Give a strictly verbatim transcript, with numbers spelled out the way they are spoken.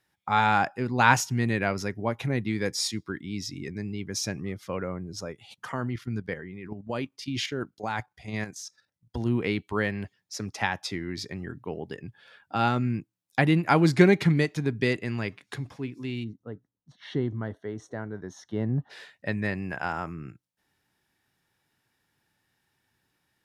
uh, last minute, I was like, what can I do that's super easy? And then Neva sent me a photo and was like, hey, Carmy from the Bear, you need a white t-shirt, black pants, blue apron, some tattoos, and you're golden. Um, I didn't, I was going to commit to the bit and like completely like shave my face down to the skin. And then, um,